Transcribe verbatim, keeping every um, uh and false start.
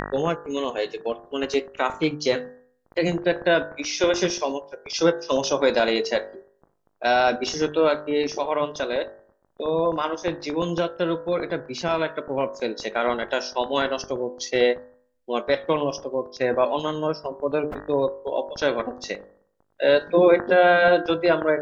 তোমার কি মনে হয় যে বর্তমানে যে ট্রাফিক জ্যাম, এটা কিন্তু একটা বিশ্বব্যাপী সমস্যা, বিশ্বব্যাপী সমস্যা হয়ে দাঁড়িয়েছে আর কি। আহ বিশেষত আর কি শহর অঞ্চলে। তো মানুষের জীবনযাত্রার উপর এটা বিশাল একটা প্রভাব ফেলছে, কারণ এটা সময় নষ্ট করছে, তোমার পেট্রোল নষ্ট করছে, বা অন্যান্য সম্পদের কিন্তু একটু অপচয় ঘটাচ্ছে। আহ, তো এটা যদি আমরা